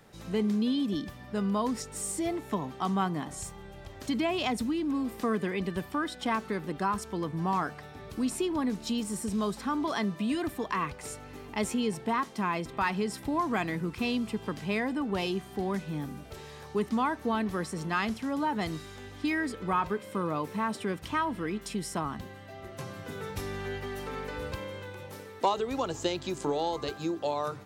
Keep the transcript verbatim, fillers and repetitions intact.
the needy, the most sinful among us. Today, as we move further into the first chapter of the Gospel of Mark, we see one of Jesus' most humble and beautiful acts as he is baptized by his forerunner who came to prepare the way for him. With Mark one, verses nine through eleven, here's Robert Furrow, pastor of Calvary, Tucson. Father, we want to thank you for all that you are